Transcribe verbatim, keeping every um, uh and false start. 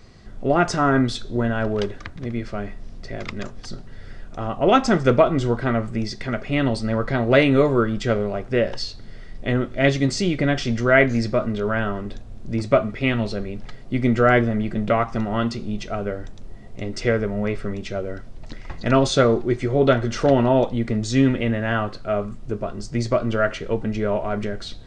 A lot of times when I would, maybe if I tab, no, it's not. Uh, a lot of times the buttons were kind of these kind of panels, and they were kind of laying over each other like this. And as you can see, you can actually drag these buttons around, these button panels, I mean. You can drag them, you can dock them onto each other and tear them away from each other. And also, if you hold down Control and Alt, you can zoom in and out of the buttons. These buttons are actually OpenGL objects.